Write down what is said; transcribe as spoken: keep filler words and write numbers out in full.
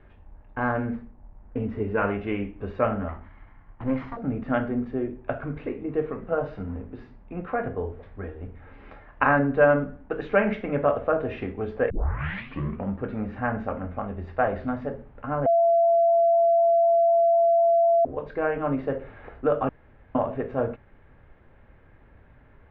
and into his Ali G persona, and he suddenly turned into a completely different person. It was incredible, really. And um, but the strange thing about the photo shoot was that on putting his hands up in front of his face, and I said, Ali, what's going on? He said, look, I don't know if it's okay.